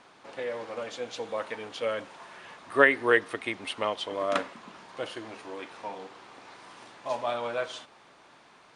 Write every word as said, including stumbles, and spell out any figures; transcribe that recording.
tail with a nice insule bucket inside. Great rig for keeping smelts alive, especially when it's really cold. Oh, by the way, that's